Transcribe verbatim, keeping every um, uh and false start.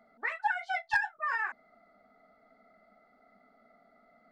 Reverse jumper!